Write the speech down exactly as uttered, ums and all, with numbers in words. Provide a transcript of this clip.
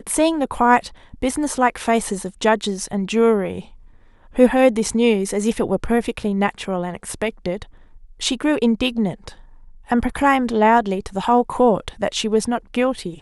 Seeing the quiet, business-like faces of judges and jury, who heard this news as if it were perfectly natural and expected, she grew indignant, and proclaimed loudly to the whole court that she was not guilty.